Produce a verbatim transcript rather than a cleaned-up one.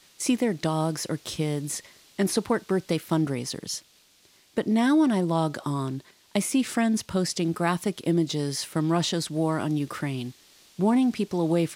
see their dogs or kids, and support birthday fundraisers. But now when I log on, I see friends posting graphic images from Russia's war on Ukraine, warning people away